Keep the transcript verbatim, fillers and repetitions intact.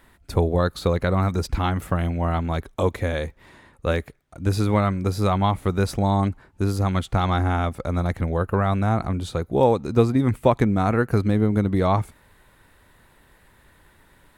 to work. So like I don't have this time frame where I'm like, okay, like this is what I'm, this is, I'm off for this long. This is how much time I have. And then I can work around that. I'm just like, whoa, does it even fucking matter? Cause maybe I'm going to be off